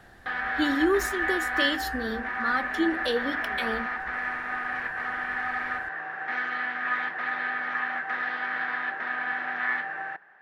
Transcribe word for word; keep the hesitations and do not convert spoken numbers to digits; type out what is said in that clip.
He used the stage name Martin Eric Ein.